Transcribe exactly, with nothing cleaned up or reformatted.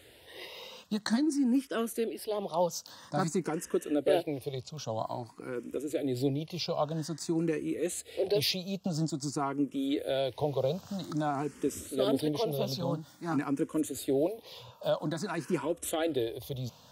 Wir können sie nicht aus dem Islam raus. Darf ich Sie ganz kurz unterbrechen, ja. für die Zuschauer auch? Das ist ja eine sunnitische Organisation der I S. Und die Schiiten sind sozusagen die äh, Konkurrenten innerhalb des eine muslimischen Konfession. Ja. Eine andere Konfession. Und das sind eigentlich die Hauptfeinde für die